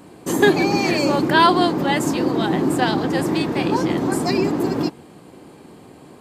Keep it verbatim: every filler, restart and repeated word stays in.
Hey. Well, God will bless you one, so just be patient. What, what are you talking